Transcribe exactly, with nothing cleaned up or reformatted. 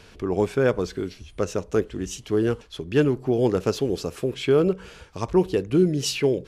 On peut le refaire parce que je ne suis pas certain que tous les citoyens soient bien au courant de la façon dont ça fonctionne. Rappelons qu'il y a deux missions